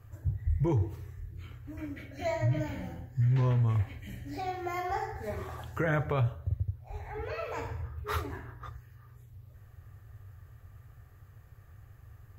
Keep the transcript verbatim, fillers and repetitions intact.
Boo. Mama. Grandpa.